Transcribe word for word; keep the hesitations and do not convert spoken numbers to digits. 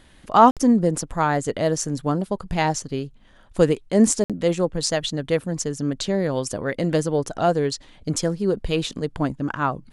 I've often been surprised at Edison's wonderful capacity for the instant visual perception of differences in materials that were invisible to others until he would patiently point them out.